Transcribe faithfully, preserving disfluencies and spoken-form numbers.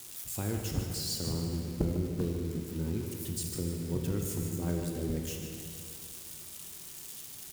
Fire trucks surround the burning building at night and spray water from various directions.